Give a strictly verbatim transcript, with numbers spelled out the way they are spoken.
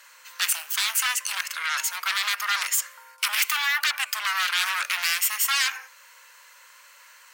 las infancias y nuestra relación con la naturaleza. En este nuevo capítulo de Radio M S C